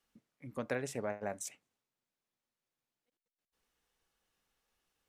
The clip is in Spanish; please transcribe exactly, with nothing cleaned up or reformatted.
encontrar ese balance.